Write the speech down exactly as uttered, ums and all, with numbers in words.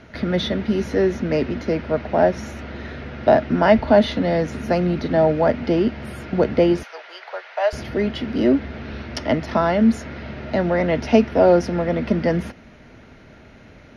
commission pieces, maybe take requests. But my question is, is I need to know what dates, what days of the week work best for each of you and times. And we're going to take those and we're going to condense